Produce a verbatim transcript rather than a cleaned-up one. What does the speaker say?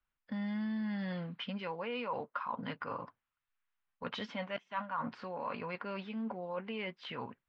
嗯，品酒我也有考那个，我之前在香港做，有一个英国烈酒